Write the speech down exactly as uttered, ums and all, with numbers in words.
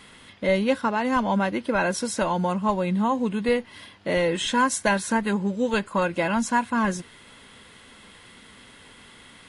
یه خبری هم آمده که بر اساس آمارها و اینها حدود شصت درصد حقوق کارگران صرف هزینه